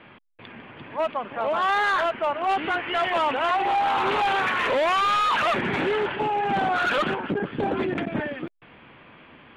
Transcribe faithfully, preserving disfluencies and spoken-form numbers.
وطن كمان وطن وطن كمان اوه